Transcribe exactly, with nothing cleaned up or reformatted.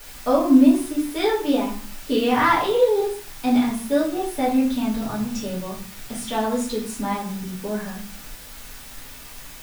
"Oh, Missy Sylvia, here I is!" And as Sylvia set her candle on the table, Estralla stood smiling before her.